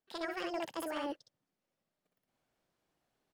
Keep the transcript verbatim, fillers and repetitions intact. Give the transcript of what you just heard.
can overlook as well.